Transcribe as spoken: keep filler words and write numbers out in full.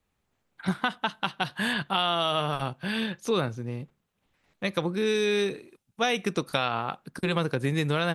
ああ、そうなんですね。なんか僕、バイクとか車とか全然乗らな